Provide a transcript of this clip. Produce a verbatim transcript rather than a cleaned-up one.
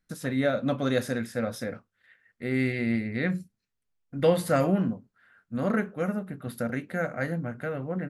Este sería, no podría ser el cero a cero. Eh, dos a uno. No recuerdo que Costa Rica haya marcado gol en